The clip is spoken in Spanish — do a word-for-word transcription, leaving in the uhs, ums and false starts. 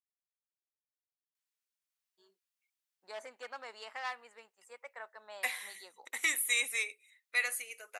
Yo sintiéndome vieja a mis veintisiete, creo que me, me llegó. Sí, sí, pero sí, total.